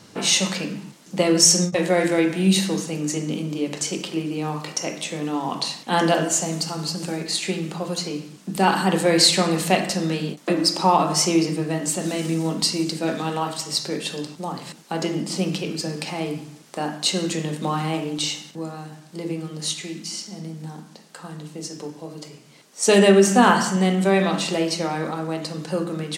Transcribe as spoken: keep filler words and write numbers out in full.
It's shocking. There was some very, very beautiful things in India, particularly the architecture and art, and at the same time some very extreme poverty. That had a very strong effect on me. It was part of a series of events that made me want to devote my life to the spiritual life. I didn't think it was okay that children of my age were living on the streets and in that kind of visible poverty. So there was that, and then very much later I, I went on pilgrimage